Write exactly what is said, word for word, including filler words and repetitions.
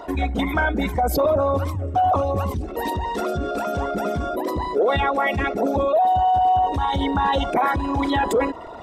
Kimambi kasoro. Oya wana kuo. Mai mai kanunya twen.